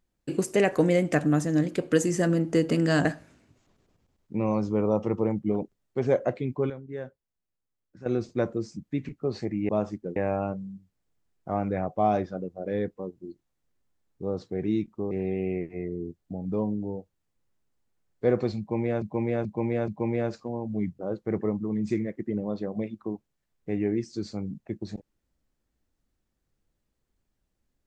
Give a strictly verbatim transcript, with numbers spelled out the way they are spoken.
te guste la comida internacional y que precisamente tenga... No, es verdad, pero por ejemplo, pues a- aquí en Colombia, o sea, los platos típicos serían básicos, serían la bandeja paisa, las arepas, los, los pericos, eh, mondongo, pero pues son comidas, comidas, comidas, comidas como muy ¿sabes? Pero por ejemplo, una insignia que tiene demasiado México, que yo he visto, son que cocinan